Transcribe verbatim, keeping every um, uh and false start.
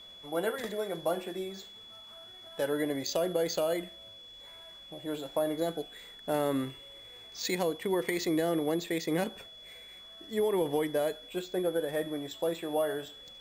Whenever you're doing a bunch of these that are going to be side by side, well, here's a fine example. Um, see how two are facing down and one's facing up? You want to avoid that. Just think of it ahead when you splice your wires.